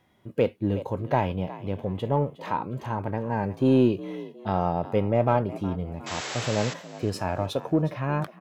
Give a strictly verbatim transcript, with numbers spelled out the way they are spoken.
เป็ดหรือขนไก่เนี่ยเดี๋ยวผมจะต้องถามทางพนักงานที่เอ่อเป็นแม่บ้านอีกทีหนึ่งนะครับเพราะฉะนั้นถือสายรอสักครู่นะครับ